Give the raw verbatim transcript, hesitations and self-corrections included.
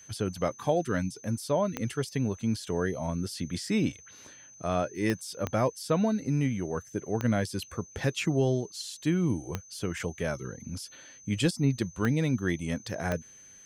episodes about cauldrons and saw an interesting looking story on the C B C. Uh, it's about someone in New York that organizes perpetual stew social gatherings. You just need to bring an ingredient to add